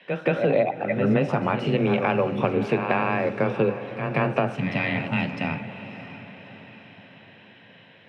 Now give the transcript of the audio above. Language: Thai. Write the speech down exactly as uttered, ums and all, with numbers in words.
ก็ก็คือ เอ ไอ เนี่ยมันไม่สามารถที่จะมีอารมณ์ความรู้สึกได้ก็คือการตัดสินใจอะอาจจะ